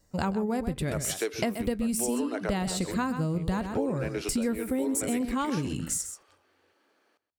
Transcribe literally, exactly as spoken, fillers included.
Our web address, f w c dash chicago dot org, to your friends and colleagues.